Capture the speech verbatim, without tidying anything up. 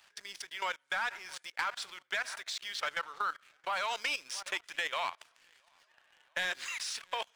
to me, he said, you know what, that is the absolute best excuse I've ever heard. By all means, take the day off. And so